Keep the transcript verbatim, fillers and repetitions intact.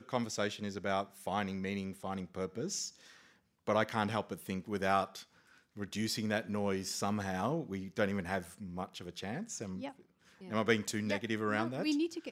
conversation is about finding meaning, finding purpose, but I can't help but think without reducing that noise somehow, we don't even have much of a chance. Am, yep. yeah. am I being too yep. negative around no, that? We need to get